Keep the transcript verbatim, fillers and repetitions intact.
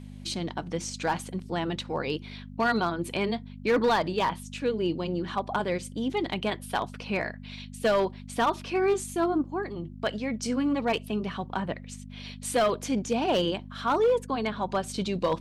of the stress inflammatory hormones in your blood. Yes, truly, when you help others, even against self-care. So self-care is so important, but you're doing the right thing to help others. So today, Holly is going to help us to do both